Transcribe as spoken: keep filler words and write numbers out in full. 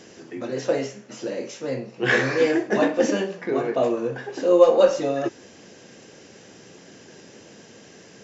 but that's why it's, it's like X-Men. You can only have one person, one power. So what what's your